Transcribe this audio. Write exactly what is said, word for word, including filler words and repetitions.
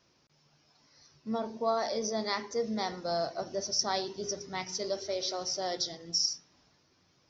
Marquardt is an active member of the Societies of Maxillofacial Surgeons.